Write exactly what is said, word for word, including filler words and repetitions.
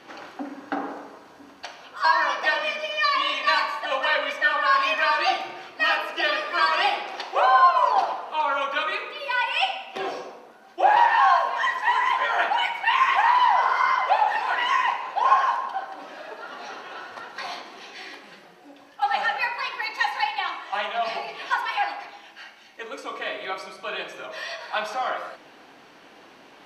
I'm sorry.